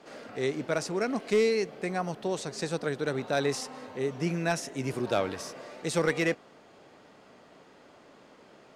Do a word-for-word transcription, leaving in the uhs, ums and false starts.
eh, y para asegurarnos que tengamos todos acceso a trayectorias vitales eh, dignas y disfrutables. Eso requiere